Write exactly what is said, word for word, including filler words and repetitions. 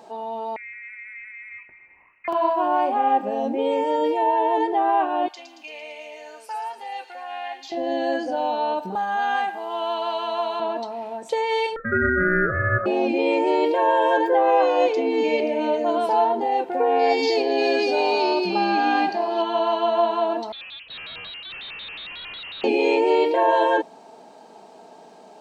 I have a million nightingales on the branches of my heart. Sing, a million nightingales on the branches of my heart.